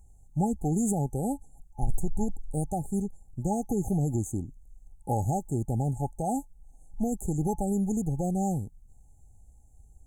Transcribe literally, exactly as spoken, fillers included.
মই পৰি যাওঁতে আঁঠুটোত এটা শিল দকৈ সোমাই গৈছিল। অহা কেইটামান সপ্তাহ মই খেলিব পাৰিম বুলি ভবা নাই।